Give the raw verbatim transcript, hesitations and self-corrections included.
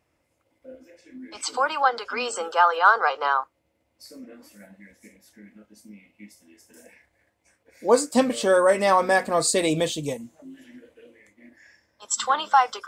It's forty-one degrees in Galeon right now. Someone else around here is getting screwed, not just me in Houston is today. What's the temperature right now in Mackinac City, Michigan? It's twenty-five degrees.